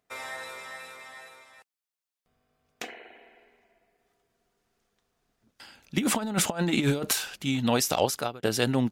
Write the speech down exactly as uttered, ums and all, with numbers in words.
Liebe Freundinnen und Freunde, ihr hört die neueste Ausgabe der Sendung